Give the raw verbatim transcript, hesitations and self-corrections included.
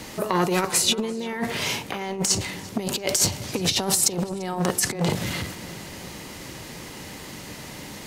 all the oxygen in there and make it a shelf-stable meal that's good